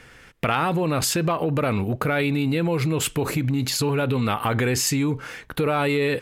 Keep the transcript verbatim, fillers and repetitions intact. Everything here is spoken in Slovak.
Právo na sebaobranu Ukrajiny nemožno spochybniť s ohľadom na agresiu, ktorá je